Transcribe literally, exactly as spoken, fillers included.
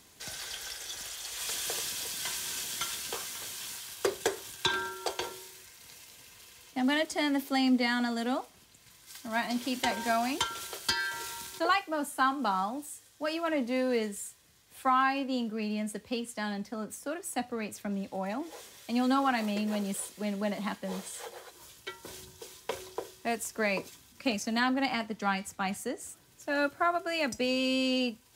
I'm going to turn the flame down a little, all right, and keep that going. So like most sambals, what you want to do is fry the ingredients, the paste down until it sort of separates from the oil. And you'll know what I mean when, you, when, when it happens. That's great. Okay, so now I'm going to add the dried spices. So probably a big